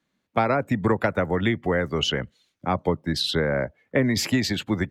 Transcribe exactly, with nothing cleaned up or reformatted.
παρά την προκαταβολή που έδωσε από τις ενισχύσεις που